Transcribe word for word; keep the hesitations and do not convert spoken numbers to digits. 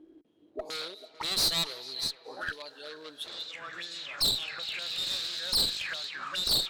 बीस साल हो गए। उसके बाद जो है वो